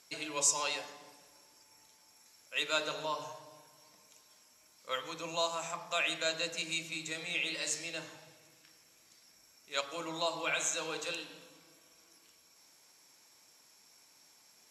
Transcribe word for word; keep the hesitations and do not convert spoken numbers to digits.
الوصايا. عباد الله، اعبدوا الله حق عبادته في جميع الأزمنة. يقول الله عز وجل: